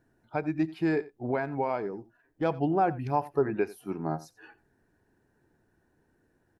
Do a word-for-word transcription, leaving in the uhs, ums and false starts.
Hadi de ki when while. Ya bunlar bir hafta bile sürmez.